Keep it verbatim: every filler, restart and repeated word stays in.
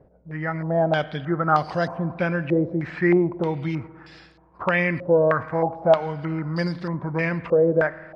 the young man at the Juvenile Correction Center, J C C. They'll be praying for our folks that will be ministering to them. Pray that